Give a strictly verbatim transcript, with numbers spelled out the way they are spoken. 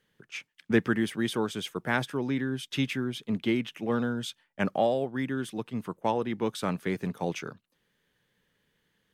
They produce resources for pastoral leaders, teachers, engaged learners, and all readers looking for quality books on faith and culture.